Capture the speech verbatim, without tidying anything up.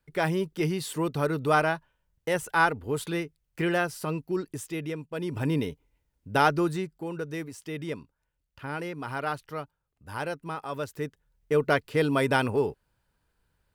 कहीँ केही स्रोतहरूद्वारा एसआर भोस्ले क्रीडा सङ्कुल स्टेडियम पनि भनिने दादोजी कोन्डदेव स्टेडियम ठाणे, महाराष्ट्र, भारतमा अवस्थित एउटा खेल मैदान हो।